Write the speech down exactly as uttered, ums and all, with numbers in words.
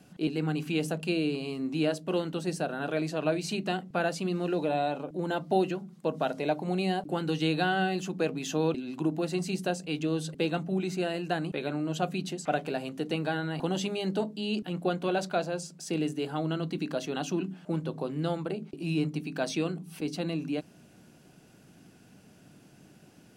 Eh, le manifiesta que en días prontos se estarán a realizar la visita para asimismo lograr un apoyo por parte de la comunidad. Cuando llega el supervisor, el grupo de censistas, ellos pegan publicidad del DANE, pegan unos afiches para que la gente tenga conocimiento, y en cuanto a las casas se les deja una notificación azul junto con nombre, identificación, fecha en el día.